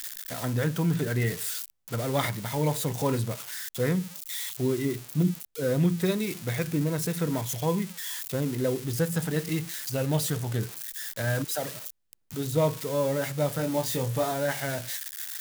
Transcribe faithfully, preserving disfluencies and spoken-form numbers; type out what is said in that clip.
عند عيلة امي في الارياف، ببقى لوحدي بحاول افصل خالص بقى، فاهم. ومود آه، مود تاني بحب ان انا اسافر مع صحابي، فاهم، لو بالذات سفريات ايه زي المصيف وكده. آه مثلا بالظبط، اه رايح بقى، فاهم، مصيف بقى رايح